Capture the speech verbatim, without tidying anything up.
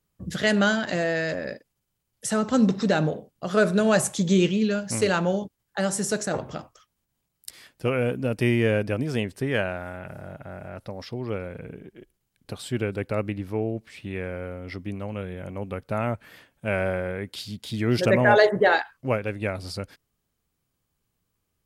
vraiment, euh, ça va prendre beaucoup d'amour. Revenons à ce qui guérit, là, c'est mmh. l'amour. Alors, c'est ça que ça va prendre. Dans tes euh, derniers invités à, à, à ton show, tu as reçu le docteur Béliveau, puis euh, j'oublie le nom, là, un autre docteur, euh, qui, qui eux, justement... Le docteur Lavigueur. Oui, Lavigueur, c'est ça.